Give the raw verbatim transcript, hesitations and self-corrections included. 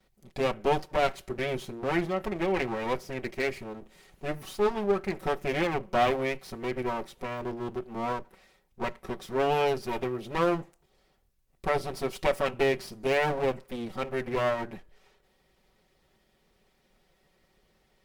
to have both backs produce, and Murray's not going to go anywhere. That's the indication. And they're slowly working Cook. They do have a bye week, so maybe they'll expand a little bit more what Cook's role is. Uh, there was no presence of Stefon Diggs there with the hundred-yard